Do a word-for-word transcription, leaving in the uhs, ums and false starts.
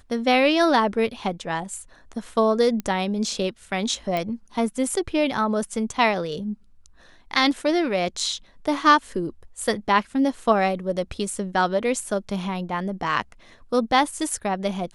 The very elaborate headdress, the folded diamond-shaped French hood, has disappeared almost entirely. And for the rich, the half-hoop, set back from the forehead with a piece of velvet or silk to hang down the back, will best describe the head